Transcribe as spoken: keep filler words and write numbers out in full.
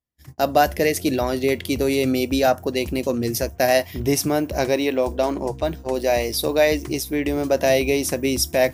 अब बात करें इसकी लॉन्च डेट की, तो ये मे बी आपको देखने को मिल सकता है दिस मंथ अगर ये लॉकडाउन ओपन हो जाए। सो गाइज इस वीडियो में बताई गई सभी स्पेक